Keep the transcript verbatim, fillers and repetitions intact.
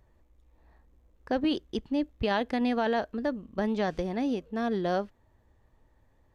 कभी इतने प्यार करने वाला मतलब बन जाते हैं ना, ये इतना लव